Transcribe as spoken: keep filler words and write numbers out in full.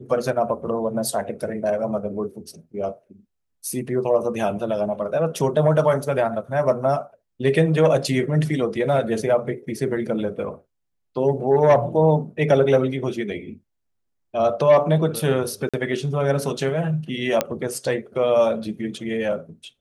ऊपर से ना पकड़ो वरना स्टैटिक करंट आएगा, मदरबोर्ड फूक सकती है आपकी। सीपीयू थोड़ा सा ध्यान से लगाना पड़ता है, बस छोटे मोटे पॉइंट्स का ध्यान रखना है वरना। लेकिन जो अचीवमेंट फील होती है ना, जैसे आप एक पीसी बिल्ड कर लेते हो, तो वो आपको एक अलग लेवल की खुशी देगी। अ, तो आपने कुछ स्पेसिफिकेशंस वगैरह सोचे हुए हैं कि आपको किस टाइप का जीपीयू चाहिए या कुछ?